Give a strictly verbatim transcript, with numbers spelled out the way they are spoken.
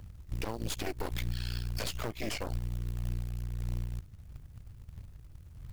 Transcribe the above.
Domesday Book as Coquito.